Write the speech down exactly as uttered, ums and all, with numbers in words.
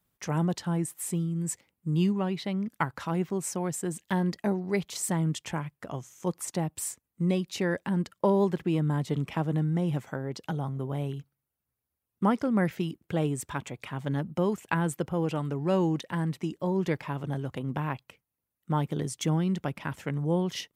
Dramatised scenes, new writing, archival sources and a rich soundtrack of footsteps, nature and all that we imagine Kavanagh may have heard along the way. Michael Murphy plays Patrick Kavanagh both as the poet on the road and the older Kavanagh looking back. Michael is joined by Catherine Walsh,